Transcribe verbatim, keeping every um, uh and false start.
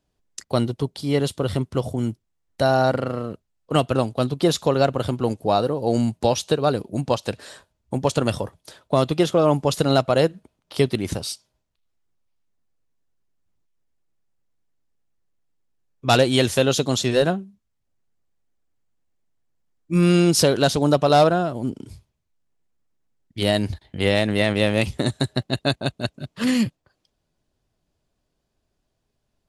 Cuando tú quieres, por ejemplo, juntar... No, perdón, cuando tú quieres colgar, por ejemplo, un cuadro o un póster, ¿vale? Un póster, un póster mejor. Cuando tú quieres colgar un póster en la pared, ¿qué utilizas? ¿Vale? ¿Y el celo se considera? Mm, se- la segunda palabra. un- Bien, bien, bien, bien, bien.